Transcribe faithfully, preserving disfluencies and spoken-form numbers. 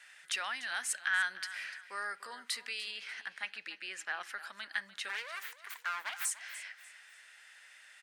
joining us, and we're going to be, and thank you B B as well for coming and joining us.